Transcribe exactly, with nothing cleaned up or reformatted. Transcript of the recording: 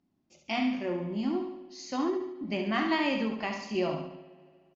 En reunió són de mala educació.